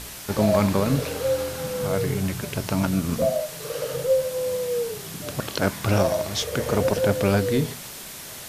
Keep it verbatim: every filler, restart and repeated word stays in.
Assalamualaikum kawan-kawan, hari ini kedatangan portable, speaker portable lagi.